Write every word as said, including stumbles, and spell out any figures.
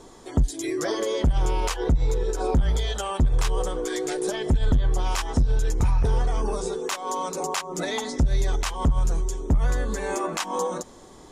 Be ready to hide. Hanging on the corner, big my tape till it buys. I thought I was a goner, place to your honor. Burn marijuana.